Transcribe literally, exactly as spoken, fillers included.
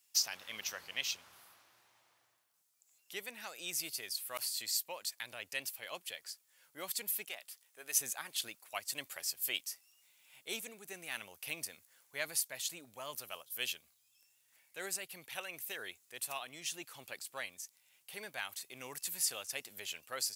standard image recognition. Given how easy it is for us to spot and identify objects, we often forget that this is actually quite an impressive feat. Even within the animal kingdom, we have especially well-developed vision. There is a compelling theory that our unusually complex brains came about in order to facilitate vision processing.